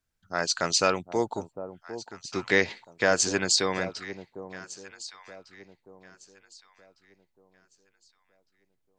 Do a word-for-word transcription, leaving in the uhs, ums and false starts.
a descansar un poco. ¿Tú qué? ¿Qué haces en este momento?